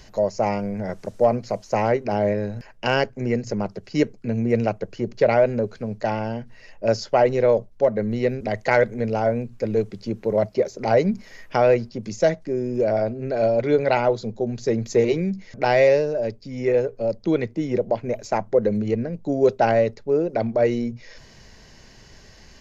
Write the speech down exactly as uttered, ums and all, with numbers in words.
ก่อสร้างประปอนสอบซ้ายได้อาจมีสมรรถภาพหนึ่งมีหลักภาพจะได้ในขนมกาสไฟนิโรคปอดมีนได้การมีแรงตะลึกไปจีบปวดเจ็บสลายให้จีพิเศษคือเรื่องราวสังคมเสียงเสียงได้จีตัวในที่ระบบเนี่ยสับปอดมีนนั่งกูแต่เพื่อดำไป